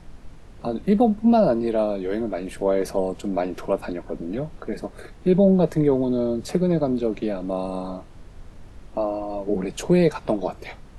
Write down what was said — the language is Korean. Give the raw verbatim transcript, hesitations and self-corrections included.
아, 일본뿐만 아니라 여행을 많이 좋아해서 좀 많이 돌아다녔거든요. 그래서 일본 같은 경우는 최근에 간 적이 아마 아, 올해 초에 갔던 것 같아요.